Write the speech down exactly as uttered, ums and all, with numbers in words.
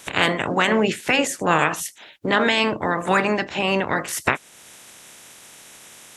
And when we face loss, numbing or avoiding the pain or expect